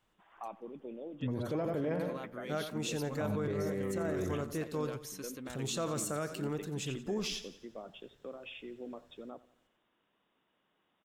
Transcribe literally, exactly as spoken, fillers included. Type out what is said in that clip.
רק מי שנגע בו עם הקפיצה יכול לתת עוד חמישה ועשרה קילומטרים של פוש.